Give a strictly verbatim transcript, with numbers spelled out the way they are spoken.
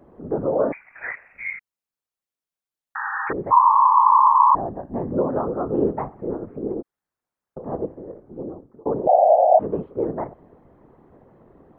no longer be vacuum feeling. You know, slowly, you know,